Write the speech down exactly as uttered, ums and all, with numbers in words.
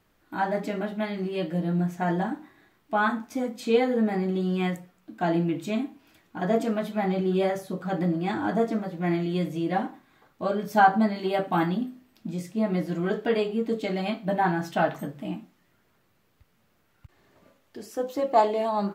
आधा चम्मच मैंने लिया गरम मसाला, पाँच छः छः अदद मैंने ली हैं काली मिर्चें, आधा चम्मच मैंने लिया सूखा धनिया, आधा चम्मच मैंने लिया ज़ीरा और साथ मैंने लिया पानी जिसकी हमें ज़रूरत पड़ेगी। तो चलें बनाना स्टार्ट करते हैं। तो सबसे पहले हम